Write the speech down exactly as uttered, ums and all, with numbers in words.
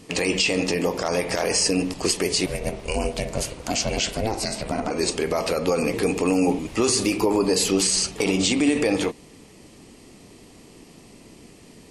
Trei centre locale care sunt cu specii de munte, așa și Cănața, este vorba despre Batra Dolne, Câmpul Lungu, plus Vicovul de Sus, eligibile pentru